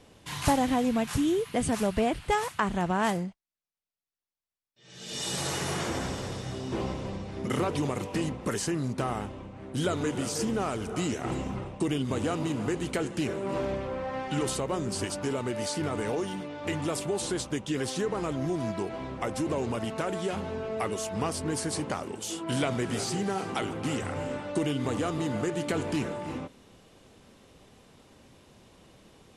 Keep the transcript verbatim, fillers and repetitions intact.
Per a Ràdio Martí, la Sabloberta a Raval. Radio Martí presenta La Medicina al Día con el Miami Medical Team. Los avances de la medicina de hoy en las voces de quienes llevan al mundo ayuda humanitaria a los más necesitados. La Medicina al Día con el Miami Medical Team.